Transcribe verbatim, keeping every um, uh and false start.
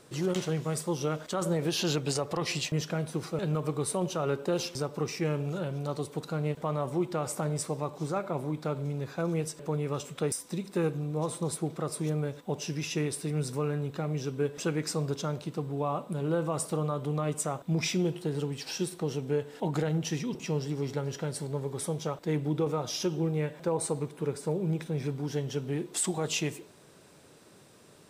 Mówiłem, szanowni państwo, że czas najwyższy, żeby zaprosić mieszkańców Nowego Sącza, ale też zaprosiłem na to spotkanie pana wójta Stanisława Kuzaka, wójta gminy Chełmiec, ponieważ tutaj stricte mocno współpracujemy. Oczywiście jesteśmy zwolennikami, żeby przebieg Sądeczanki to była lewa strona Dunajca. Musimy tutaj zrobić wszystko, żeby ograniczyć uciążliwość dla mieszkańców Nowego Sącza tej budowy, a szczególnie te osoby, które chcą uniknąć wyburzeń, żeby wsłuchać się w